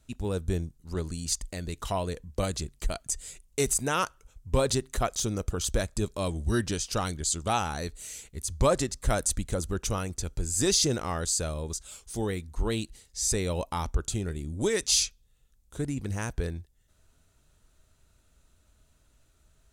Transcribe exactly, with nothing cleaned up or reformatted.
people have been released and they call it budget cuts. It's not budget cuts from the perspective of we're just trying to survive. It's budget cuts because we're trying to position ourselves for a great sale opportunity, which could even happen